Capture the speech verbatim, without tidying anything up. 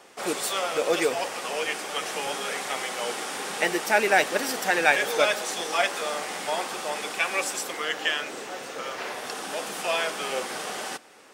Oops, uh, the audio. The audio to control the incoming audio. And the tally light, what is a tally light? Tally light is a light uh, mounted on the camera system where you can uh, modify the